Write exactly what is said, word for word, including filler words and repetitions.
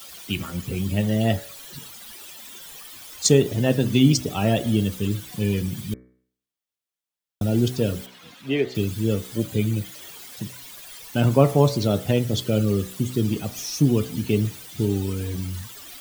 Det er mange penge. Han er, selv, han er den rigeste ejer i N F L. Øh, han har lyst til at virke til videre at bruge pengene. Så man kan godt forestille sig, at Panthers gør noget fuldstændig absurd igen på, øh,